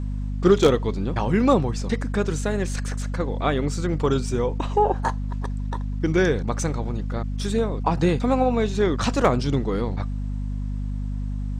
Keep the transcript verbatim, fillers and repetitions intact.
그럴 줄 알았거든요. 야, 얼마나 멋있어. 체크카드로 사인을 싹싹싹 하고, 아 영수증 버려주세요. 근데 막상 가보니까 주세요. 아 네, 서명 한 번만 해주세요. 카드를 안 주는 거예요. 아,